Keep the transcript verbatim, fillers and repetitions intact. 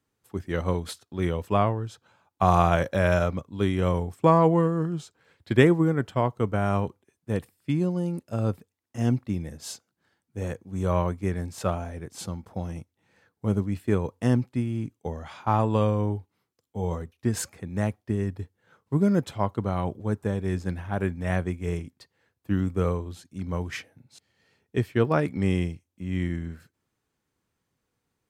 with your host, Leo Flowers. I am Leo Flowers. Today we're going to talk about that feeling of emptiness that we all get inside at some point, whether we feel empty or hollow or disconnected. We're going to talk about what that is and how to navigate through those emotions. If you're like me, you've